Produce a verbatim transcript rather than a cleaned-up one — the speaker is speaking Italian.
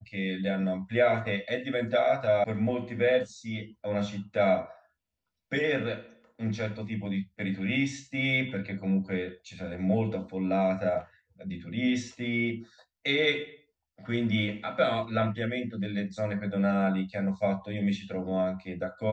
che le hanno ampliate, è diventata per molti versi una città per un certo tipo di per i turisti, perché comunque ci sarà molto affollata di turisti e quindi ah, però l'ampliamento delle zone pedonali che hanno fatto, io mi ci trovo anche d'accordo